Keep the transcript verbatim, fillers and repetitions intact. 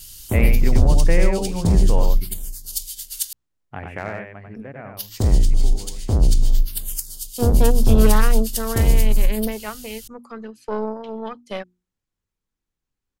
É entre um hotel e um resort. Aí já é mais liberal, é de boa. Entendi. Ah, então é, é melhor mesmo quando eu for um hotel.